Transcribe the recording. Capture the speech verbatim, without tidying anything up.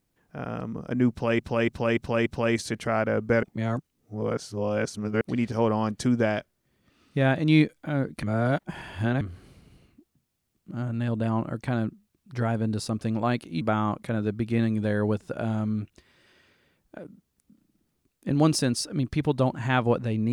um, a new play, play, play, play, place to try to better. Yeah. Well, that's, well, that's, we need to hold on to that. Yeah, and you uh, uh, uh, nail down or kind of drive into something like about kind of the beginning there with, um, uh, in one sense, I mean, people don't have what they need.